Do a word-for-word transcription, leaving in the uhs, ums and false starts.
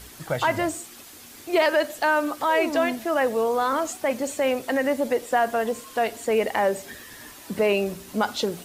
question. I just, yeah, that's, um, I mm. don't feel they will last. They just seem, and it is a bit sad, but I just don't see it as being much of